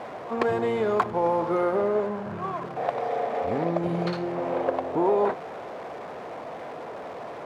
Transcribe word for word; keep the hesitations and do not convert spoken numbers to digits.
Many a poor girl in need.